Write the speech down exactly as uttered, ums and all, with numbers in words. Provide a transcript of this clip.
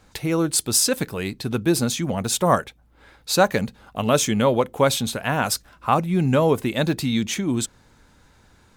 tailored specifically to the business you want to start. Second, unless you know what questions to ask, how do you know if the entity you choose